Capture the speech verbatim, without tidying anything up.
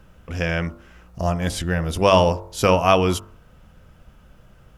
him on Instagram as well. So I was